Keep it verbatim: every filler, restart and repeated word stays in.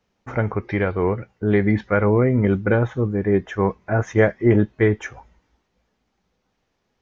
Un francotirador le disparó en el brazo derecho hacia el pecho.